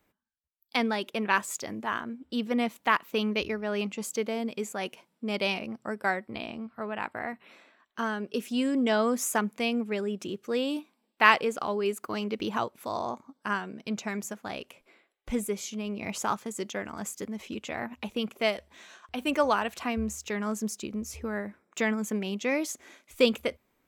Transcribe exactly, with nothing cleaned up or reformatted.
and like invest in them, even if that thing that you're really interested in is like knitting or gardening or whatever. Um, if you know something really deeply, that is always going to be helpful um, in terms of like positioning yourself as a journalist in the future. I think that I think a lot of times journalism students who are journalism majors think that